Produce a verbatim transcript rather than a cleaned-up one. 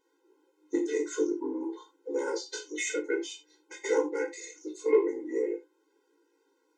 He paid for the wool and asked the shepherds to come back the following year.